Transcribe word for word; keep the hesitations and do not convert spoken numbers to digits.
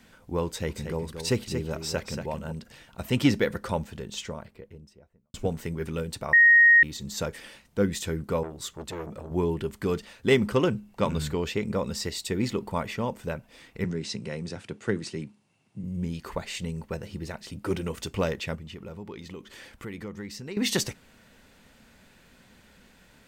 well taken goals, particularly that second one. And I think he's a bit of a confident striker. I think that's one thing we've learned about season. So those two goals will do a world of good. Liam Cullen got on the mm. score sheet and got an assist too. He's looked quite sharp for them in recent games after previously me questioning whether he was actually good enough to play at Championship level, but he's looked pretty good recently. He was just a